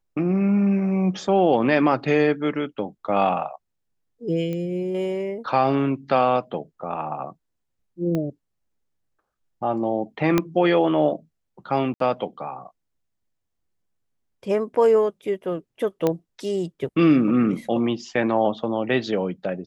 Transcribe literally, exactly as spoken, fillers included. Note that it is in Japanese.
うーん、そうね。まあテーブルとか、ええカウンターとか、うん。あの、店舗用のカウンターとか、店舗用っていうと、ちょっと大きいってうんうん、おことですか？店のそのレジを置いたり